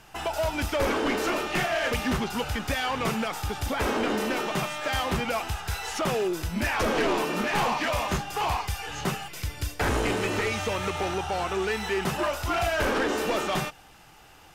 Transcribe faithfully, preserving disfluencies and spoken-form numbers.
For all the dough that we took in, when you was looking down on us, cause platinum never astounded us. So now you're, now you're fucked. Back in the days on the boulevard of Linden, Brooklyn, Chris was a